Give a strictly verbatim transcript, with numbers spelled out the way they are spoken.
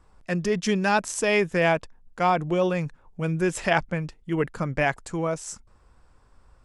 And did you not say that, God willing, when this happened, you would come back to us?